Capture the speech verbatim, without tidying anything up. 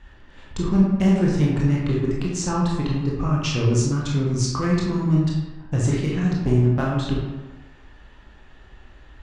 to whom everything connected with Kit's outfit and departure was matter of as great moment as if he had been about to